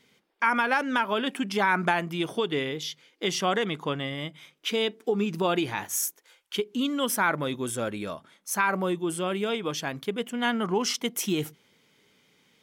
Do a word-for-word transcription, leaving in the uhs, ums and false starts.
عملاً مقاله تو جمع‌بندی خودش اشاره میکنه که امیدواری هست که این نوع سرمایه‌گذاری‌ها سرمایه‌گذاری‌هایی باشن که بتونن رشد تی اف